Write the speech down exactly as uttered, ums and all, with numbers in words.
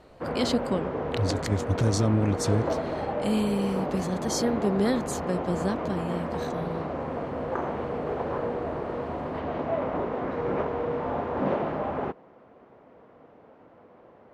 יש הכל. איזה כיף. מתי זה אמור לצאת? אה, בעזרת השם במרץ, בזאפה יהיה ככה.